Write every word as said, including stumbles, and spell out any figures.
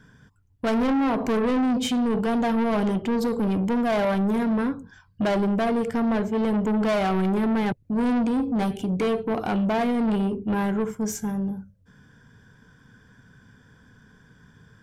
Wanyama wa porini nchini Uganda huwa wanatunzwa kwenye mbuga ya wanyama mbalimbali kama vile mbuga ya wanyama ya Bwindi na Kideko ambayo ni maarufu sana.